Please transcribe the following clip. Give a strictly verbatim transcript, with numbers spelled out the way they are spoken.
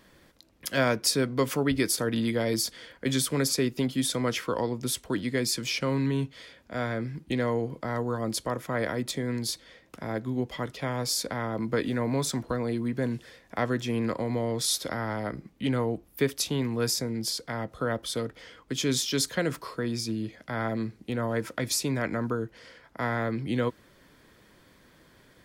Uh, to before we get started, you guys, I just want to say thank you so much for all of the support you guys have shown me. Um, you know, uh, we're on Spotify, iTunes, uh, Google Podcasts, um, but, you know, most importantly, we've been averaging almost, uh, you know, fifteen listens uh, per episode, which is just kind of crazy. Um, you know, I've I've seen that number, um, you know,